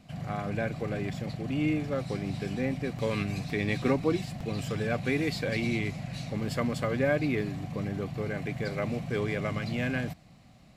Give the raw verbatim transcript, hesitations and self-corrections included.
a hablar con la dirección jurídica, con el intendente, con Necrópolis, con Soledad Pérez. Ahí comenzamos a hablar y el, con el doctor Enrique Ramuspe hoy a la mañana.